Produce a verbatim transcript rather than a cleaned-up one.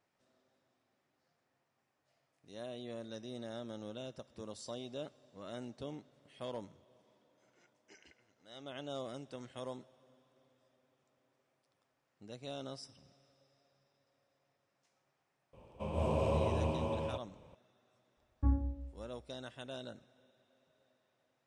يا أيها الذين آمنوا لا تقتلوا الصيد وأنتم حرم. ما معنى وأنتم حرم؟ عندك يا نصر إذا كان بالحرم ولو كان حلالا